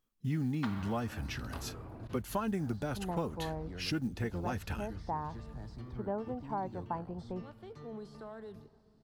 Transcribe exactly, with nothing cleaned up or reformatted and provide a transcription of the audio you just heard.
You need life insurance, but finding the best quote shouldn't take a lifetime. To those in charge of finding safe. Well, I think when we started